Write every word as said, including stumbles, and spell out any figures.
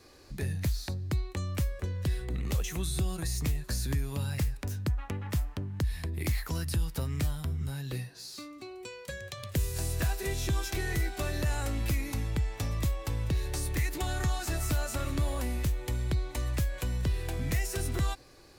без. Ночь в узоры снег свивает, их кладет она на лес. Спят речушки и полянки, спит морозец озорной. Месяц бро...